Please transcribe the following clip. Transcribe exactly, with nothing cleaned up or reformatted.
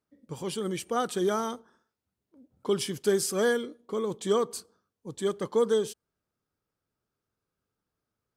בחושן המשפט שהיה כל שבטי ישראל, כל האותיות, אותיות הקודש.